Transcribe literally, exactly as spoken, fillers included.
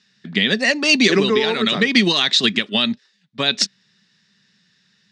game. And, and maybe it It'll will be. I don't know. Time. Maybe we'll actually get one. But